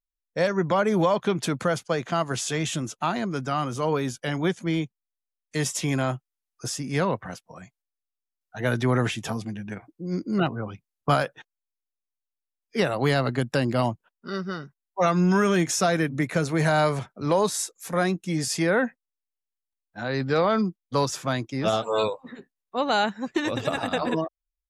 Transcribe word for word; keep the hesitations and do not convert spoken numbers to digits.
Hey everybody, welcome to Press Play Conversations. I am the Don as always, and with me is Tina, the C E O of Press Play. I got to do whatever she tells me to do. N- not really, but you know, we have a good thing going. Mm-hmm. But I'm really excited because we have Los Frankies here. How you doing, Los Frankies? Uh-oh. Hola. Hola.